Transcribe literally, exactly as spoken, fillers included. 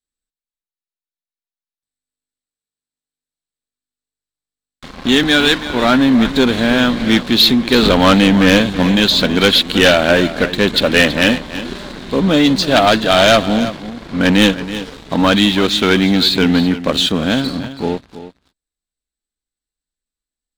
ये मेरे पुराने मित्र हैं, वीपी सिंह के ज़माने में हमने संघर्ष किया है, इकट्ठे चले हैं। तो मैं इनसे आज आया हूँ। मैंने हमारी जो स्वेलिंग सेरेमनी परसों है उनको